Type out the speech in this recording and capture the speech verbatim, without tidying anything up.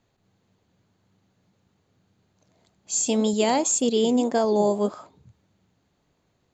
семья сиреноголовых